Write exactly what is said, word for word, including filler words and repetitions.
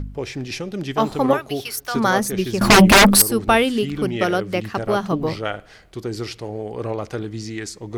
অসমৰ বিশিষ্ট মাছ বিশেষজ্ঞক ছুপাৰ লীগ ফুটবলত দেখা পোৱা হ'ব।